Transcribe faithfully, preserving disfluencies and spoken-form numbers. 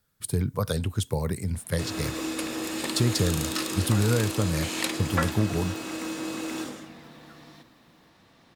til, hvordan du kan spotte en falsk app. Tjek tallene, hvis du leder efter en app, som du med god grund